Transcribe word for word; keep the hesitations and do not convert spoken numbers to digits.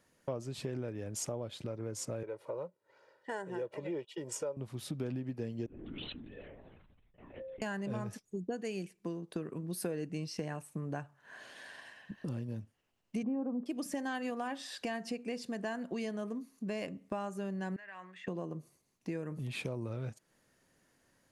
bazı şeyler yani savaşlar vesaire falan Hı hı, yapılıyor evet. ki insan nüfusu belli bir dengede tutsun diye. Yani Evet, mantıksız da değil bu tür, bu söylediğin şey aslında. aynen. Diliyorum ki bu senaryolar gerçekleşmeden uyanalım ve bazı önlemler almış olalım diyorum. İnşallah evet.